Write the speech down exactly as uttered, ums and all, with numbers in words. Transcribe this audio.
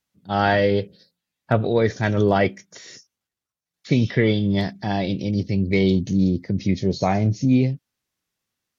I have always kind of liked tinkering uh, in anything vaguely computer sciencey.